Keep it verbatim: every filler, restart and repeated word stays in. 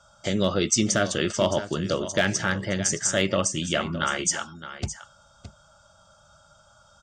請我去尖沙咀科學館道間餐廳食西多士飲奶茶。